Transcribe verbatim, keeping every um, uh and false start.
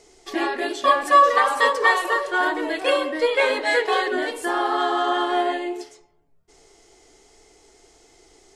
Klagen, Schlagen, so lasset Messer tragen, beginnt die ewige Zeit.